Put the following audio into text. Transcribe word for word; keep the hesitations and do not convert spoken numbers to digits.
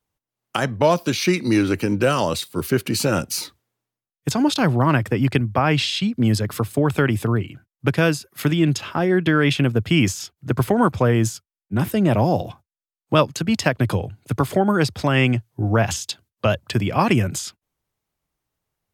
I bought the sheet music in Dallas for fifty cents. It's almost ironic that you can buy sheet music for four dollars and thirty-three cents because for the entire duration of the piece, the performer plays nothing at all. Well, to be technical, the performer is playing rest, but to the audience,